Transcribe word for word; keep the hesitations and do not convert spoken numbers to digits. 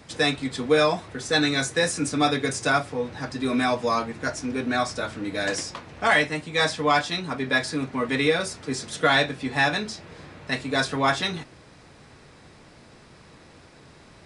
Thank you to Will for sending us this and some other good stuff. We'll have to do a mail vlog. We've got some good mail stuff from you guys. Alright, thank you guys for watching. I'll be back soon with more videos. Please subscribe if you haven't. Thank you guys for watching.